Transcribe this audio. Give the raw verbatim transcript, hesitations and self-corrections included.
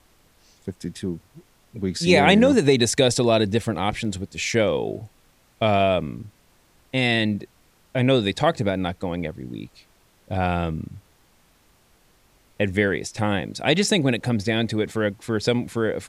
fifty-two weeks. Yeah, I know, know that they discussed a lot of different options with the show. Um, and I know that they talked about not going every week um, at various times. I just think when it comes down to it, for a, for some for a,